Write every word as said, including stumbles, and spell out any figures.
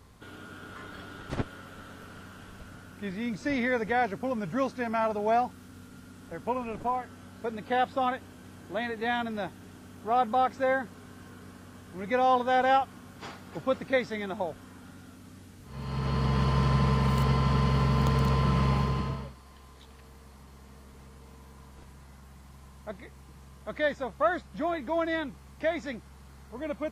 As you can see here, the guys are pulling the drill stem out of the well. They're pulling it apart, putting the caps on it, laying it down in the rod box there. When we get all of that out, we'll put the casing in the hole. Okay, okay, so first joint going in casing, we're going to put